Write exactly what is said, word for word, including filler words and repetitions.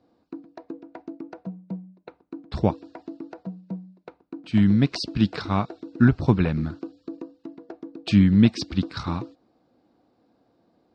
trois. Tu m'expliqueras le problème. Tu m'expliqueras